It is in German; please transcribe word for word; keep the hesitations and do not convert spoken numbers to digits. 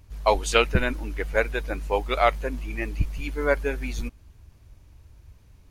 Auch seltenen und gefährdeten Vogelarten dienen die Tiefwälderwiesen.